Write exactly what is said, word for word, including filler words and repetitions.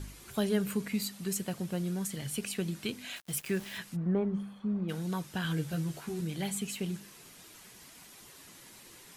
Troisième focus de cet accompagnement, c'est la sexualité, parce que même si on n'en parle pas beaucoup, mais la sexualité